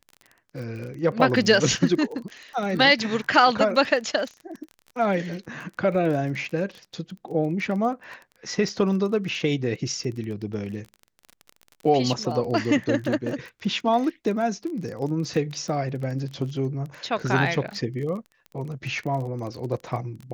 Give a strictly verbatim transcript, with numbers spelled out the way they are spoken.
Eee, yapalım bunu da Bakacağız. çocuk o Aynen. Mecbur kaldık, Ka bakacağız. Aynen. Karar vermişler. Tutuk olmuş ama ses tonunda da bir şey de hissediliyordu böyle. Olmasa da Pişman. olurdu gibi. Pişmanlık demezdim de onun sevgisi ayrı bence çocuğuna Çok kızını çok ayrı. seviyor. Ona pişman olamaz. O da tam